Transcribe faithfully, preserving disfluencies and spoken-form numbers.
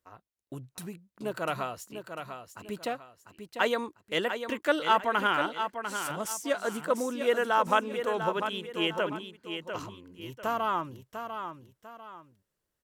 उद्विग्नकरः अस्ति, अपि च अयं एलेक्ट्रिकल् आपणः स्वस्य अधिकमूल्येन लाभान्वितो भवति इत्येतम् अहं नितरां नितरां नितरां